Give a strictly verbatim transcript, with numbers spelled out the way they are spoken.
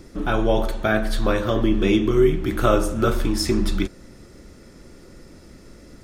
I walked back to my home in Maybury because nothing seemed to be